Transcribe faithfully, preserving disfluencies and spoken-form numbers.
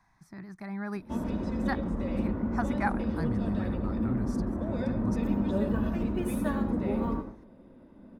episode is getting released. So, how's it going? I mean, they might have not noticed if they didn't listen.